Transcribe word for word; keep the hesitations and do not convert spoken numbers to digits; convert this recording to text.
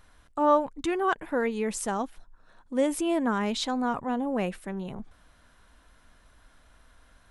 Oh, do not hurry yourself. Lizzie and I shall not run away from you.